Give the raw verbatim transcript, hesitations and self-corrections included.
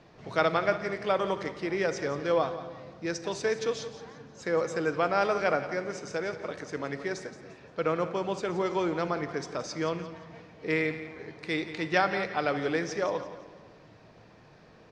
Bucaramanga tiene claro lo que quiere y hacia dónde va. Y estos hechos se, se les van a dar las garantías necesarias para que se manifiesten. Pero no podemos ser juego de una manifestación eh, que, que llame a la violencia